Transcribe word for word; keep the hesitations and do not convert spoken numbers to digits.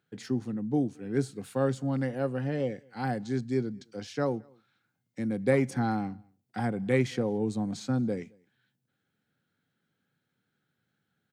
The Truth in the Booth. And this is the first one they ever had. I had just did a, a show in the daytime. I had a day show. It was on a Sunday.